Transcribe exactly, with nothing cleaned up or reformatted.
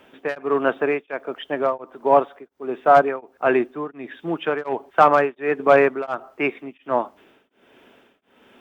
stebru na sreča kakšnega od gorskih kolesarjev ali turnih smučarjev. Sama izvedba je bila tehnično